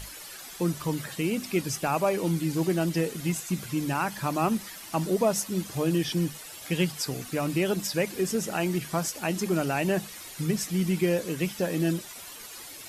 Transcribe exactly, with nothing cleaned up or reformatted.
Und konkret geht es dabei um die sogenannte Disziplinarkammer am obersten polnischen Gerichtshof. Ja, und deren Zweck ist es eigentlich fast einzig und alleine, missliebige RichterInnen